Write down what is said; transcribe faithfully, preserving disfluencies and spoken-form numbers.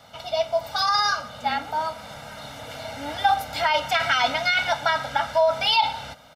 khi đây cô phong chạm bông lúc thầy trả hải nó ngăn được bao tụi đó cô tiết